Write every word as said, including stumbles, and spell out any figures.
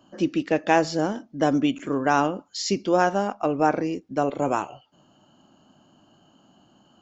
Típica casa d'àmbit rural situada al barri del Raval.